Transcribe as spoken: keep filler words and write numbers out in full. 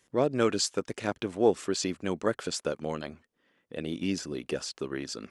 Rod noticed that the captive wolf received no breakfast that morning, and he easily guessed the reason.